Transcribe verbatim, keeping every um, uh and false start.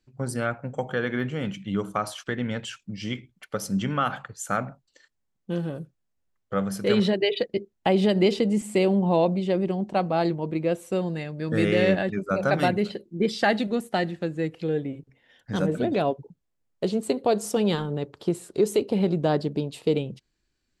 cozinhar com qualquer ingrediente. E eu faço experimentos de, tipo assim, de marcas, sabe? Aham. Para você E ter aí uma. já deixa, aí já deixa de ser um hobby, já virou um trabalho, uma obrigação, né? O meu medo é É, a gente acabar exatamente, deixa, deixar de gostar de fazer aquilo ali. Ah, mas exatamente. legal. A gente sempre pode sonhar, né? Porque eu sei que a realidade é bem diferente.